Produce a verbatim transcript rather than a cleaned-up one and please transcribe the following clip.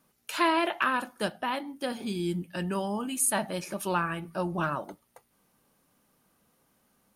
Cer ar dy ben dy hun yn ôl i sefyll o flaen y wal.